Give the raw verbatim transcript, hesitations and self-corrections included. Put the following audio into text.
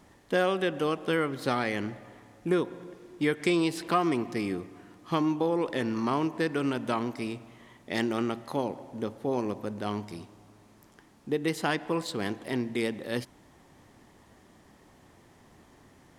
Tell the daughter of Zion, look, your king is coming to you, humble and mounted on a donkey, and on a colt, the foal of a donkey. The disciples went and did as